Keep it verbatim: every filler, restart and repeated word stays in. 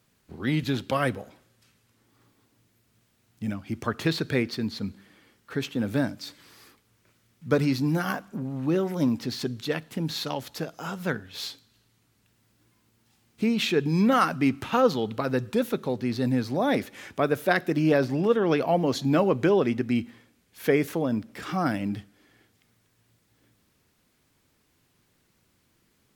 reads his Bible. You know, he participates in some Christian events. But he's not willing to subject himself to others. He should not be puzzled by the difficulties in his life, by the fact that he has literally almost no ability to be faithful and kind.